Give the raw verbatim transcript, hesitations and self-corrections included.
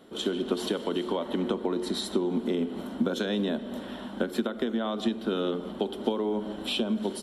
Příležitosti a poděkovat těmto policistům i veřejně. Chci také vyjádřit podporu všem